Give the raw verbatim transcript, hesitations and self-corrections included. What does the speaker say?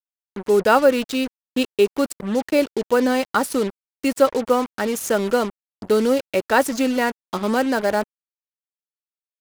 गोदावरीची ही एकूच मुखेल उपन्हंय आसून तिचो उगम आनी संगम दोनूय एकाच जिल्ह्यांत अहमदनगरांत